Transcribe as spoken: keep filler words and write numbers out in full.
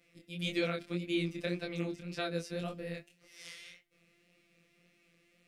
i video erano tipo di venti trenta minuti, non c'era adesso le robe